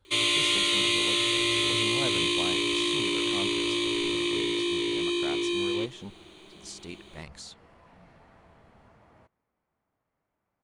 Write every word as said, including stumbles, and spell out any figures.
The system as it looked was enlivened by a singular contest waged between the Democrats in relation to the state banks.